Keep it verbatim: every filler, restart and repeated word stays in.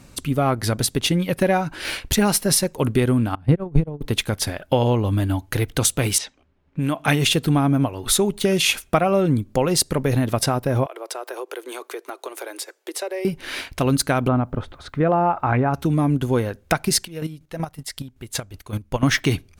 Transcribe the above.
Zpívá k zabezpečení Ethera, přihlaste se k odběru na herohero.co lomeno Cryptospace. No a ještě tu máme malou soutěž. V paralelní Polis proběhne dvacátého a dvacátého prvního května konference Pizza Day. Ta loňská byla naprosto skvělá a já tu mám dvoje taky skvělý tematický pizza Bitcoin ponožky.